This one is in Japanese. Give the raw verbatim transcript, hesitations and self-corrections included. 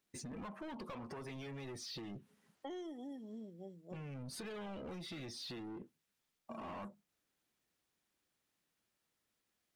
ですね。まあ、フォーとかも当然有名ですし、うんうんうんうん、うん、それも美味しいですし、あ